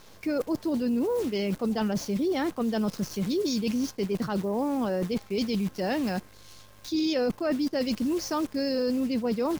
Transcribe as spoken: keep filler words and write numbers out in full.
qu'autour de nous, ben, comme dans la série, hein, comme dans notre série, il existe des dragons, euh, des fées, des lutins, euh, qui euh, cohabitent avec nous sans que nous les voyions,